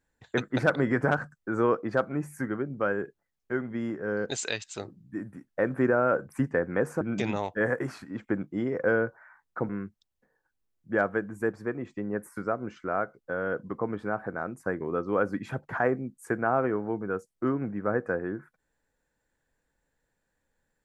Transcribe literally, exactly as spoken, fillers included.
Ich habe mir gedacht, so, ich habe nichts zu gewinnen, weil irgendwie äh, Ist echt so. die, die, entweder zieht er ein Messer, Genau. äh, ich, ich bin eh, äh, komm, ja, wenn, selbst wenn ich den jetzt zusammenschlag, äh, bekomme ich nachher eine Anzeige oder so. Also ich habe kein Szenario, wo mir das irgendwie weiterhilft.